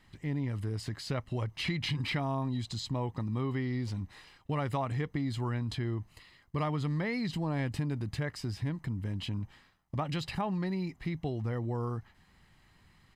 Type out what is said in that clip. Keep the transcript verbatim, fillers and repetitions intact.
any of this except what Cheech and Chong used to smoke on the movies and what I thought hippies were into. But I was amazed when I attended the Texas Hemp Convention about just how many people there were